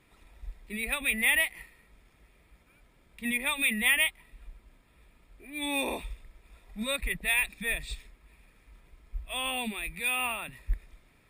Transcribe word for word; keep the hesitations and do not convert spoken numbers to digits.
Can you help me net it? Can you help me net it? Whoa, look at that fish. Oh my God.